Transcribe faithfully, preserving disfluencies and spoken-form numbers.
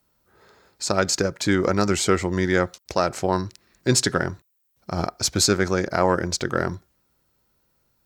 sidestep to another social media platform, Instagram, uh, specifically our Instagram.